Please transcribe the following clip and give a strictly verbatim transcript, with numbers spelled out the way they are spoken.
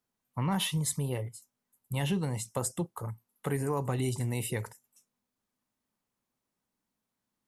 Но наши не смеялись. Неожиданность поступка произвела болезненный эффект.